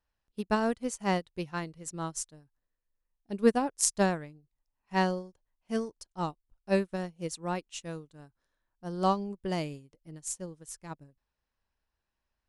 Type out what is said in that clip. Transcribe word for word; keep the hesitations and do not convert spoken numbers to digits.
He bowed his head behind his master, and without stirring, held, hilt up over his right shoulder, a long blade in a silver scabbard.